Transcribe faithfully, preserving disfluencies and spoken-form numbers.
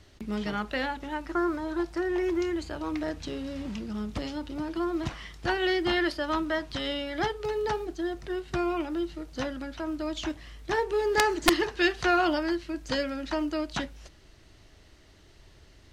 Mon grand-père puis ma grand-mère, t'as l'idée, le savant battu. Mon grand-père puis ma grand-mère, t'as l'idée, le savant battu. La bonne dame était le plus fort, la belle foutelle, la bonne femme d'autre. La bonne dame était le plus fort, la belle foutelle, la bonne femme d'autre.